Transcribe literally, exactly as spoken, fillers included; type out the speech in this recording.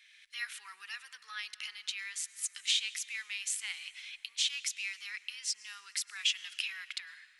Therefore, whatever the blind panegyrists of Shakespeare may say, in Shakespeare there is no expression of character.